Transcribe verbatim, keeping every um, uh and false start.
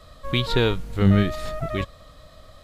Wheater vermouth, which